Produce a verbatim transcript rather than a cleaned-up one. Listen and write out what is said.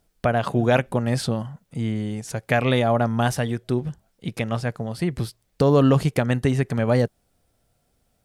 para jugar con eso y sacarle ahora más a YouTube y que no sea como, sí, pues todo lógicamente dice que me vaya.